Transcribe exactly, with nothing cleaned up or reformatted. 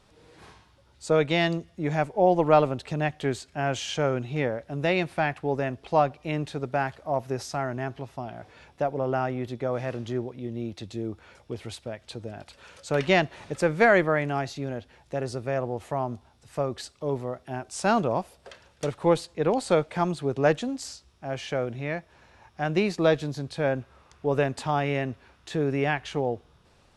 So again, you have all the relevant connectors as shown here, and they in fact will then plug into the back of this Siren amplifier. That will allow you to go ahead and do what you need to do with respect to that. So again, it's a very, very nice unit that is available from the folks over at Soundoff. But of course, it also comes with legends, as shown here, and these legends in turn will then tie in to the actual